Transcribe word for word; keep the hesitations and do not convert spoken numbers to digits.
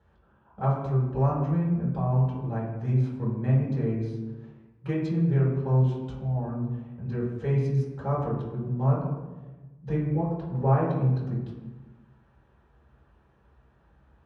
After blundering about like this for many days, getting their clothes torn and their faces covered with mud, they walked right into the